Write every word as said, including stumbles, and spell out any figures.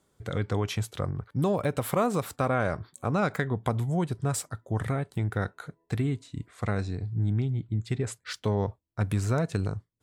Это, это очень странно. Но эта фраза вторая, она как бы подводит нас аккуратненько к третьей фразе, не менее интересной, что обязательно